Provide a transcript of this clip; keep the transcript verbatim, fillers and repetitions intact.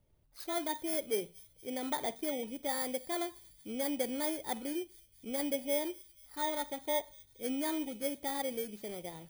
soldateɓe ina mbaɗa tewu hitande kala nyande nayi avril nyande hen hawrata ko e ñalngu jeytare leydi Sénégal